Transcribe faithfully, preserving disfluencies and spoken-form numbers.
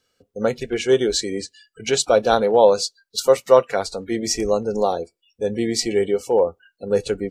The Mighty Bush radio series, produced by Danny Wallace, was first broadcast on B B C London Live, then B B C Radio four, and later B B C